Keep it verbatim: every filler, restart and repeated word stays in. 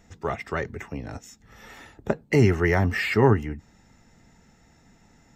brushed right between us. But Avery, I'm sure you